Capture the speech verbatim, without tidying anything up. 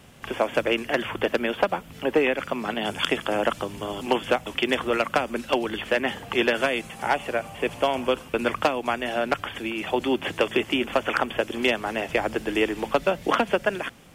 تسعة وسبعين ألف وثلاثمائة وسبعة. هذا رقم معناها الحقيقة رقم مفزع، وكي ناخذ الأرقام من أول السنة إلى غاية عشرة سبتمبر نلقاو معناها نقص في حدود ستة وثلاثين فاصلة خمسة بالمئة معناها في عدد الليالي المقضاة، وخاصة